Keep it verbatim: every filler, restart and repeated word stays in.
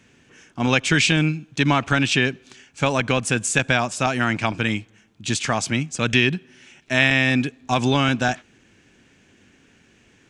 I'm an electrician, did my apprenticeship, felt like God said, step out, start your own company, just trust me. So I did. And I've learned that